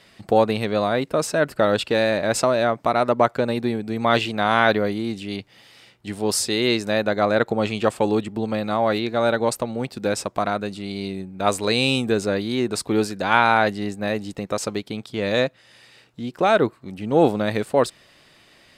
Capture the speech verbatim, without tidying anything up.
podem revelar, e tá certo, cara. Eu acho que é, essa é a parada bacana aí do, do imaginário aí, de, de vocês, né, da galera, como a gente já falou, de Blumenau aí, a galera gosta muito dessa parada de, das lendas aí, das curiosidades, né, de tentar saber quem que é. E claro, de novo, né, reforço,